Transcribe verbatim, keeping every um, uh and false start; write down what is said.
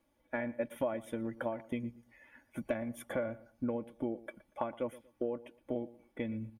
and advisor regarding the Danske Notebook, part of Ordbogen.